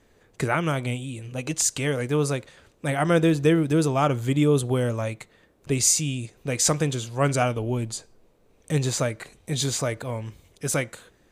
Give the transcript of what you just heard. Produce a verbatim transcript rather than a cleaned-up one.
because I'm not gonna eat. Like, it's scary. Like, there was like, like I remember there's there there was a lot of videos where like they see like something just runs out of the woods, and just like it's just like um it's like